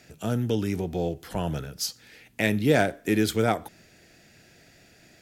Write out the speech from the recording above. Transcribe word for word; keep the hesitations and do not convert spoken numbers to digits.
unbelievable prominence. And yet, it is without